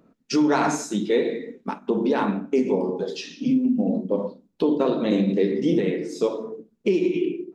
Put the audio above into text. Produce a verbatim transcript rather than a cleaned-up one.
giurassiche, ma dobbiamo evolverci in un mondo totalmente diverso e